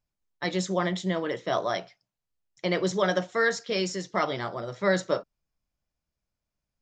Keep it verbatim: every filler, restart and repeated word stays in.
I just wanted to know what it felt like. And it was one of the first cases, probably not one of the first, but